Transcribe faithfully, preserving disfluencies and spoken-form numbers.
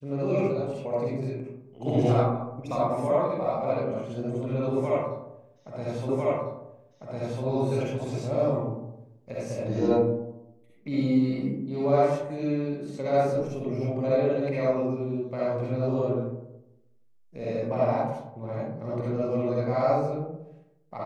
treinadores, né? O Sporting começava, começava forte, pá, olha, nós precisamos de um treinador forte. Até já se falou forte. Até já se falou de Sérgio Conceição, etcétera. Exato. E eu acho que se calhar se apostou no João Pereira naquela de pá, é um treinador eh, barato, não é? É um treinador da casa, pá,